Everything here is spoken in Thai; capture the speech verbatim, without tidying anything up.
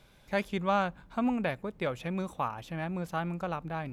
แค่คิดว่าถ้ามึงแดกก๋วยเตี๋ยวใช้มือขวาใช่ไหมมือซ้ายมึงก็รับได้